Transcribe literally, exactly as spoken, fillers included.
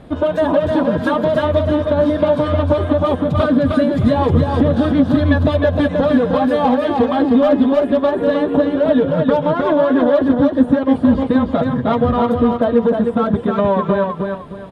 Manda roxo, na moral do freestyle, meu mano, você vai se fazer essencial. Jesus de cima é top é pipolho, boné roxo, mas hoje você vai sair sem olho. Meu mano, olho roxo porque você não sustenta. Na moral do freestyle você sabe que não aguenta.